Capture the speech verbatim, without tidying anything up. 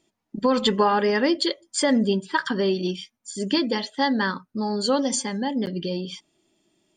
Burǧ Buɛṛiṛij d tamdint taqbaylit, tezga-d ar tama n unẓul asamar n Bgayet.